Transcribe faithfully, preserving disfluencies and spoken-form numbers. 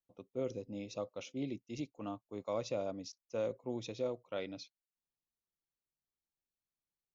pöördeid nii Saakašvilit isikuna kui ka asjaajamist Gruusias ja Ukrainas.